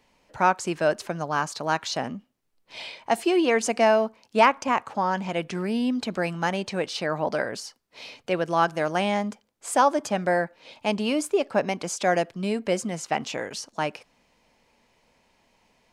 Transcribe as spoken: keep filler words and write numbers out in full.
proxy votes from the last election. A few years ago, Yak Tak Kwan had a dream to bring money to its shareholders. They would log their land, sell the timber, and use the equipment to start up new business ventures like